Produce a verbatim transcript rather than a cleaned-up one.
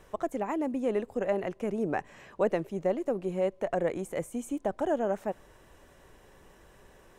المسابقة العالمية للقرآن الكريم. وتنفيذا لتوجيهات الرئيس السيسي تقرر رفع